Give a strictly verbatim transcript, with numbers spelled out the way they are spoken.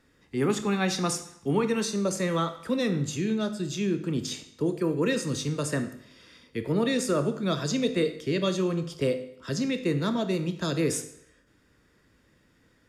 よろしくお願いします。思い出の新馬戦は去年じゅうがつじゅうくにち、東京ごレースの新馬戦。このレースは僕が初めて競馬場に来て初めて生で見たレース。